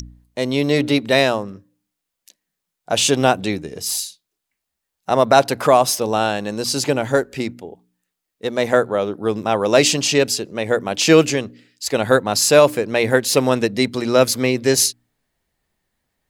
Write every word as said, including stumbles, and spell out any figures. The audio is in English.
and you knew deep down, I should not do this. I'm about to cross the line, and this is going to hurt people. It may hurt my relationships. It may hurt my children. It's going to hurt myself. It may hurt someone that deeply loves me. This